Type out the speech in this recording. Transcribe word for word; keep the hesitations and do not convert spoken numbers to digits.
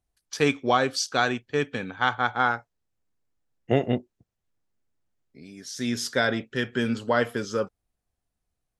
Take wife Scottie Pippen. Ha ha ha. Mm-mm. You see, Scottie Pippen's wife is up